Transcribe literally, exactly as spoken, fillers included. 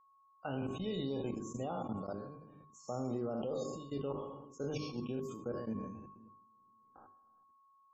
Ein vierjähriges Nervenleiden zwang Lewandowski jedoch, seine Studien zu beenden.